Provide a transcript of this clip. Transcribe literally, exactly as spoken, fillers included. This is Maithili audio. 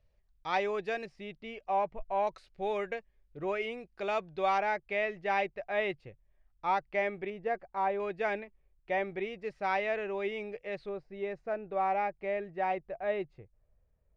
आयोजन city of Oxford rowing club द्वारा कयल जाइत अछि आ कैम्ब्रिजक आयोजन कैम्ब्रिजशायर रोइंग एसोसिएशन द्वारा कयल जाइत अछि।